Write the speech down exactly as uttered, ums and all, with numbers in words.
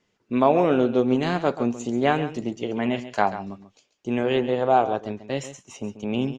Ma uno lo dominava consigliandogli di rimaner calmo, di non rilevar la tempesta di sentimenti